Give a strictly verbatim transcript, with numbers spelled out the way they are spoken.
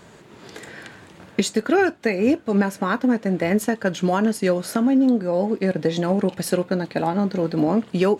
Iš tikrųjų taip, mes matome tendenciją, kad žmonės jau sąmoningiau ir dažniau pasirūpina kelionių draudimu, jau